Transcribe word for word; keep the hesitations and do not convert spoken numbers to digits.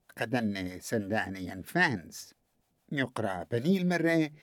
قدن سنداني فانس يقرأ بني المرة